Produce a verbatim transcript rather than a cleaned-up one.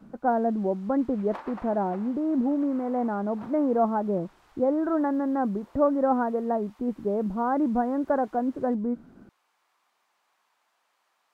ಕಾಲದ ಒಬ್ಬಂಟಿ ವ್ಯಕ್ತಿ ಥರ ಇಡೀ ಭೂಮಿ ಮೇಲೆ ನಾನೊಬ್ಬನೇ ಇರೋ ಹಾಗೆ, ಎಲ್ಲರೂ ನನ್ನನ್ನು ಬಿಟ್ಟು ಹೋಗಿರೋ ಹಾಗೆಲ್ಲ ಇತ್ತೀಚೆಗೆ ಭಾರಿ ಭಯಂಕರ ಕನಸುಗಳು ಬೀಳ್